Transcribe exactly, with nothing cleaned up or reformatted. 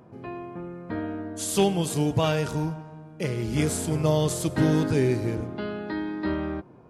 Somos o bairro, é esse o nosso poder.